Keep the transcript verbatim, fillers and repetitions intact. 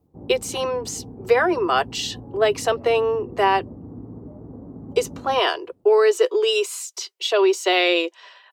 It seems very much like something that is planned, or is at least, shall we say,